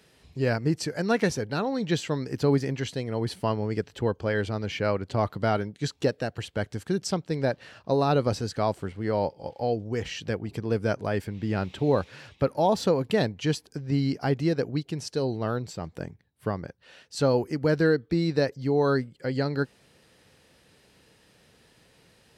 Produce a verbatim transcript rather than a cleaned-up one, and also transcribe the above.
Yeah, me too. And like I said, not only just from, it's always interesting and always fun when we get the tour players on the show to talk about and just get that perspective, because it's something that a lot of us as golfers, we all all wish that we could live that life and be on tour. But also, again, just the idea that we can still learn something from it. So it, whether it be that you're a younger